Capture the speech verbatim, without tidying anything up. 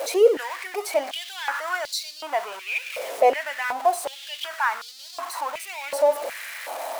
छील लो क्योंकि छिलके तो आते हुए अच्छे नहीं लगेंगे। पहले बादाम को सोख करके पानी में थोड़े से और सॉफ्ट